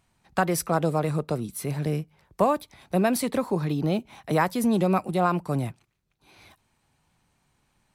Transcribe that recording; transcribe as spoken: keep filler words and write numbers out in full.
Tady skladovali hotový cihly. Pojď, vemem si trochu hlíny a já ti z ní doma udělám koně.